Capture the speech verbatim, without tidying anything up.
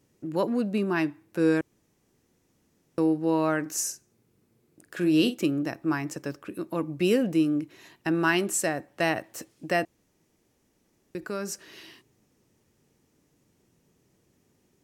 what would be my path towards creating that mindset or building a mindset that that because